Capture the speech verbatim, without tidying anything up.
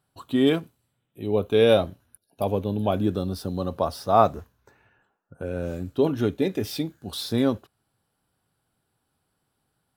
porque eu até estava dando uma lida na semana passada, é, em torno de oitenta e cinco por cento